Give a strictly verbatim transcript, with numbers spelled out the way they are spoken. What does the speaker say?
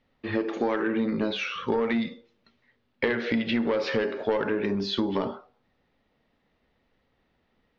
Headquartered in Nausori, Air Fiji was headquartered in Suva.